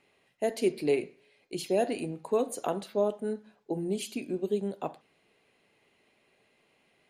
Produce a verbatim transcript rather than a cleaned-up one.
Herr Titley, ich werde Ihnen kurz antworten, um nicht die übrigen ab